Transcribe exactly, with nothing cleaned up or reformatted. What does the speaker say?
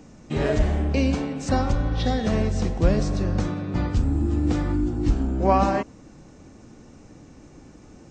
In sunshine is a question. Why?